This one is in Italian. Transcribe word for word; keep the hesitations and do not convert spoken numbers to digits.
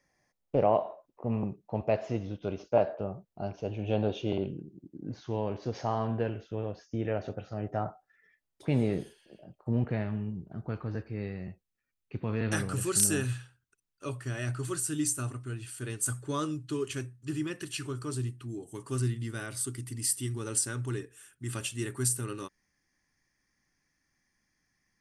però con, con pezzi di tutto rispetto, anzi aggiungendoci il, il suo, il suo sound, il suo stile, la sua personalità. Quindi comunque è un, è un qualcosa che, che può avere Ecco, valore, secondo forse... me. Ok, ecco, forse lì sta proprio la differenza. Quanto... Cioè, devi metterci qualcosa di tuo, qualcosa di diverso che ti distingua dal sample e mi faccia dire questa è una